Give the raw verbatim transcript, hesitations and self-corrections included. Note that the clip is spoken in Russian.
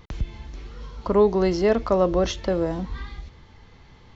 круглый зеркало борщ тв